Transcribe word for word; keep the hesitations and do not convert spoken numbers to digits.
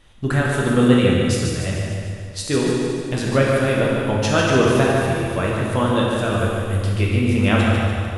Look out for the millennium, Mister Man. Still, as a great favour, I'll charge you a fat fee if I ever find that fellow and can get anything out of him.